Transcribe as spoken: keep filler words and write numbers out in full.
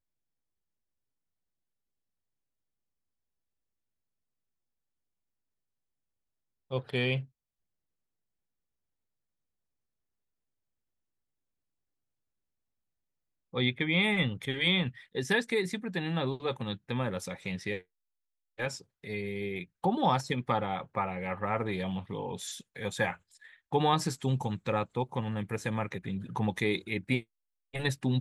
Ok. Oye, qué bien, qué bien. Eh, ¿Sabes qué? Siempre tenía una duda con el tema de las agencias. Eh, ¿cómo hacen para, para agarrar, digamos, los, eh, o sea, cómo haces tú un contrato con una empresa de marketing? Como que eh, ti- tienes tú un